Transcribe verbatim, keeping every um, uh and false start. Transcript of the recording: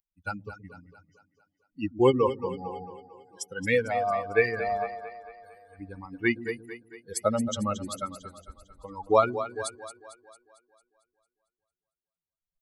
y tantos y pueblos como Extremeda, Adrea, Villamanrique están a mucha más distancia, con lo cual